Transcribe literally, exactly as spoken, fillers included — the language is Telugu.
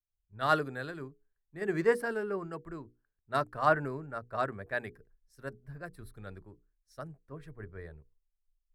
నాలుగు నెలలు నేను విదేశాలలో ఉన్నప్పుడు నా కారును నా కారు మెకానిక్ శ్రద్ధగా చూసుకున్నందుకు సంతోషపడిపోయాను.